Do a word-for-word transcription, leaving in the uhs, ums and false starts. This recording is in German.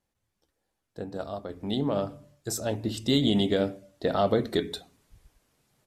Denn der Arbeitnehmer ist eigentlich derjenige, der Arbeit gibt.